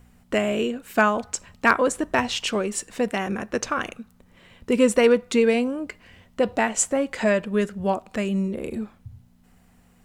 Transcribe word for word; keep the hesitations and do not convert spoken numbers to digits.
they felt that was the best choice for them at the time, because they were doing the best they could with what they knew.